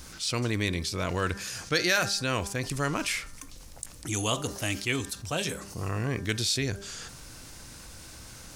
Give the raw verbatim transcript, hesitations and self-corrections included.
So many meanings to that word. But yes, no, thank you very much. You're welcome. Thank you. It's a pleasure. All right. Good to see you.